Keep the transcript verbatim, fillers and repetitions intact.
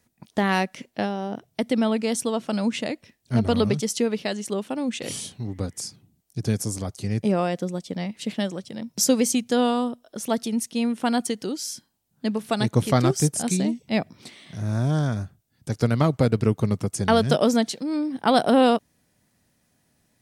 tak uh, etymologie slova fanoušek. Ano. Napadlo by tě, z čeho vychází slovo fanoušek? Vůbec. Je to něco z latiny? Jo, je to z latiny. Všechno je z latiny. Souvisí to s latinským fanacitus? Nebo fanakitus? Jako fanatický? Asi? Jo. Ah, tak to nemá úplně dobrou konotaci, ne? Ale to označ... Mm, ale... Uh,